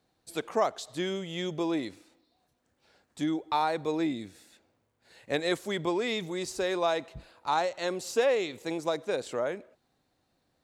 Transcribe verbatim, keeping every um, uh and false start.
It's the crux. Do you believe? Do I believe? And if we believe, we say like, I am saved. Things like this, right?